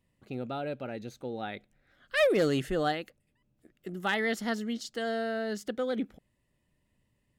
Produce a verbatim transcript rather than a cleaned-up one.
talking about it, but I just go like, I really feel like the virus has reached a stability point.